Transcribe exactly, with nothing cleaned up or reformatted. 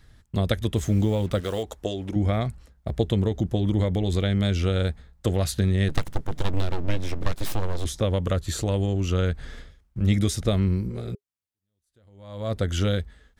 No a takto to fungovalo tak rok, pol druha a potom roku, pol druha bolo zrejme, že to vlastne nie je takto potrebné robiť, že Bratislava zostáva Bratislavou, že nikto sa tam neodsťahováva, takže